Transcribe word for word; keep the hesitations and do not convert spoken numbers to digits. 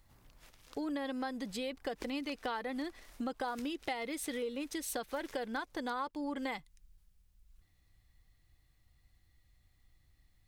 हुनरमंद जेबकतरें दे कारण मकामी पेरिस रेलें च सफर करना तनाऽपूर्ण ऐ।